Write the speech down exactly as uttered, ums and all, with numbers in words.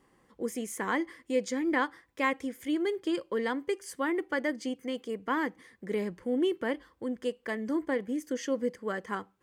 उसी साल ये झंडा कैथी फ्रीमैन के ओलंपिक स्वर्ण पदक जीतने के बाद ग्रह भूमि पर उनके कंधों पर भी सुशोभित हुआ था।